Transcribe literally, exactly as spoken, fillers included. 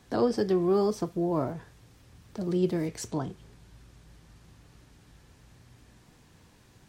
Those are the rules of war, the leader explained.